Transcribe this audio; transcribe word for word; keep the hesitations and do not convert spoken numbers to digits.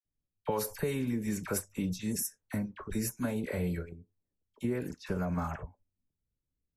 Poste ili disvastiĝis en turismaj ejoj, kiel ĉe la maro.